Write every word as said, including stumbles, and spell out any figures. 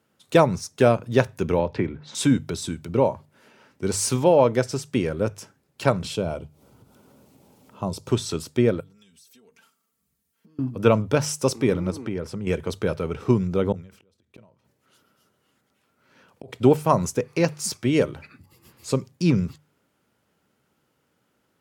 ganska jättebra till super superbra. Det, det svagaste spelet kanske är hans pusselspel. Mm. Och det är de bästa spelen, ett spel som Erik har spelat över hundra gånger. Och då fanns det ett spel som inte